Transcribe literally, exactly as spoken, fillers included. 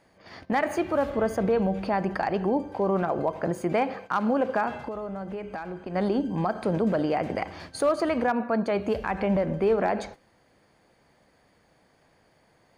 ನರಸೀಪುರ ಪುರಸಭೆ ಮುಖ್ಯಾಧಿಕಾರಿಗೂ ಕೊರೋನಾ ಒಕ್ಕಲಿಸಿದೆ. ಆ ಮೂಲಕ ಕೊರೋನಾಗೆ ತಾಲೂಕಿನಲ್ಲಿ ಮತ್ತೊಂದು ಬಲಿಯಾಗಿದೆ. ಸೋಸಲೆ ಗ್ರಾಮ ಪಂಚಾಯಿತಿ ಅಟೆಂಡರ್ ದೇವರಾಜ್